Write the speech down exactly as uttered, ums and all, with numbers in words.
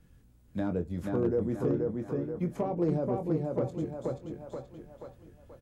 Now that you've heard everything, everything, you probably have a few questions.